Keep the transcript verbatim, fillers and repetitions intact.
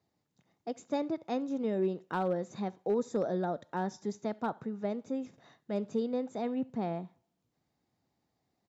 extended engineering hours have also allowed us to step up preventive maintenance and repair